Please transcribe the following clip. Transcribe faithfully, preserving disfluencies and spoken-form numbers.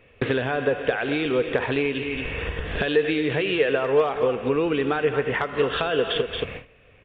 مثل هذا التعليل والتحليل الذي يهيئ الأرواح والقلوب لمعرفة حق الخالق.